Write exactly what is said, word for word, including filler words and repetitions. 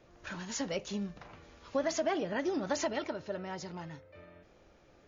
Però ho ha de saber, Quim. Ho ha de saber, li agradi o no ha de saber el que va fer la meva germana.